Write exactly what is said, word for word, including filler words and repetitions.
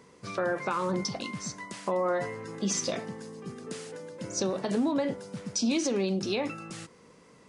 for Valentine's or Easter. So at the moment, to use a reindeer,